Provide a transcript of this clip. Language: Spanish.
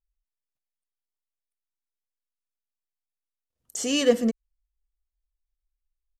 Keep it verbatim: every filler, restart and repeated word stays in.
Sí, definitivamente.